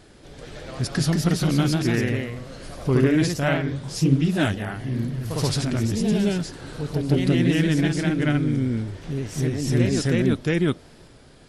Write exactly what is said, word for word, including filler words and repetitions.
Es que son personas que podrían estar sin vida ya, en fosas clandestinas, o también en ese gran cementerio.